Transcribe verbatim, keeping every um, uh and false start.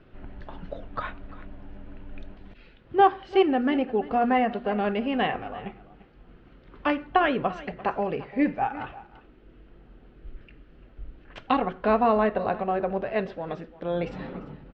On kuulkaa. No, sinne meni kuulkaa meidän tota noin niin Hinajamelainen. Ai taivas, että oli hyvää. Arvakkaa vaan, laitellaanko noita muuten ensi vuonna sitten lisää.